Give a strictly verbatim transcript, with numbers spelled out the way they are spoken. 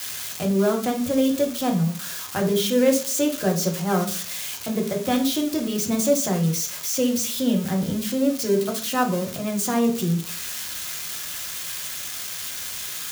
and well-ventilated kennel are the surest safeguards of health, and that attention to these necessaries saves him an infinitude of trouble and anxiety.